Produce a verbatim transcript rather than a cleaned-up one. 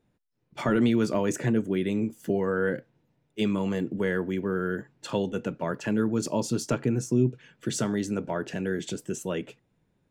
part of me was always kind of waiting for a moment where we were told that the bartender was also stuck in this loop. For some reason, the bartender is just this like